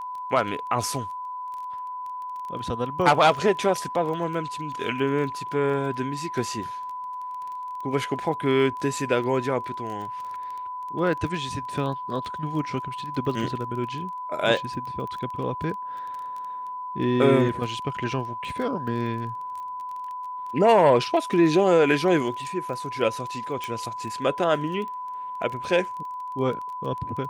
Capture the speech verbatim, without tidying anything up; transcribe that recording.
Ouais, mais un son. Ah, mais c'est un album. Après, après, tu vois, c'est pas vraiment le même type, le même type euh, de musique aussi. Moi, je comprends que t'essaies d'agrandir un peu ton. Ouais, t'as vu, j'essaie de faire un, un truc nouveau, tu vois, comme je t'ai dit, de base, moi, Mm. c'est la mélodie. Là, Ouais. j'essaie de faire un truc un peu rappé. Et Euh, enfin, j'espère que les gens vont kiffer, hein, mais. Non, je pense que les gens, euh, les gens ils vont kiffer. De toute façon, tu l'as sorti quand? Tu l'as sorti ce matin à minuit, à peu près. Ouais, à peu près.